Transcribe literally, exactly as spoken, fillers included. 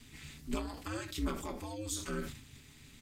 dont un qui me propose un